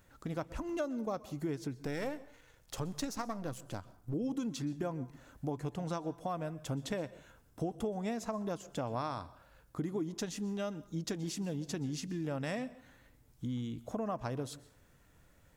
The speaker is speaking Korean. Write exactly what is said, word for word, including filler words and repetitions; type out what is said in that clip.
그러니까 평년과 비교했을 때 전체 사망자 숫자, 모든 질병, 뭐 교통사고 포함한 전체 보통의 사망자 숫자와 그리고 이천십 년, 이천이십 년, 이천이십일 년에 이 코로나 바이러스